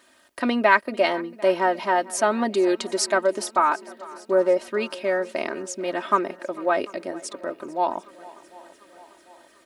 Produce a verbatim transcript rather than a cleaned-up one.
Coming back again, they had had some ado to discover the spot where their three caravans made a hummock of white against a broken wall.